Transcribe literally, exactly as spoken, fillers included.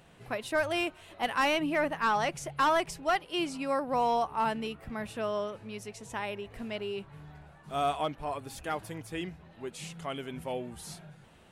quite shortly, and I am here with Alex. Alex, what is your role on the Commercial Music Society committee? Uh, I'm part of the scouting team, which kind of involves